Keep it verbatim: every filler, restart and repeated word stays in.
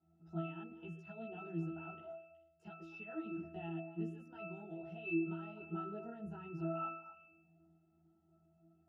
plan is telling others about it. Tell, sharing that this is my goal. Hey, my, my liver enzymes are up.